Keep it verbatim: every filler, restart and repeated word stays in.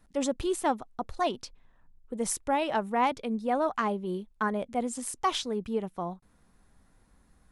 There's a piece of a plate with a spray of red and yellow ivy on it that is especially beautiful.